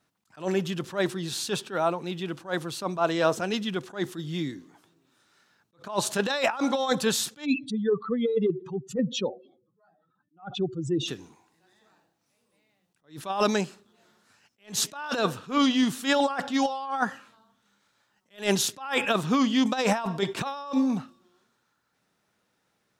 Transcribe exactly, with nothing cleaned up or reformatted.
I don't need you to pray for your sister. I don't need you to pray for somebody else. I need you to pray for you. Because today I'm going to speak to your created potential, not your position. Are you following me? In spite of who you feel like you are, and in spite of who you may have become,